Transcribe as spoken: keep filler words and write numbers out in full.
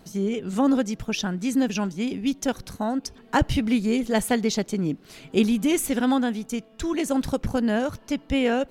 vendredi prochain, dix-neuf janvier, huit heures trente, à Publier, la salle des Châtaigniers. Et l'idée, c'est vraiment d'inviter tous les entrepreneurs, T P E,